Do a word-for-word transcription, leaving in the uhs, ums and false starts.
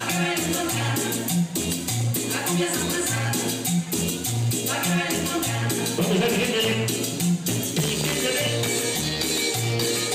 Vamos a